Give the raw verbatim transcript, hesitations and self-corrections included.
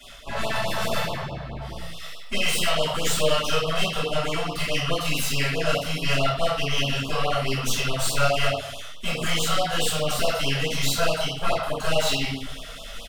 Iniziamo questo aggiornamento con le ultime notizie relative alla pandemia del coronavirus in Australia. In Queensland sono stati registrati quattro casi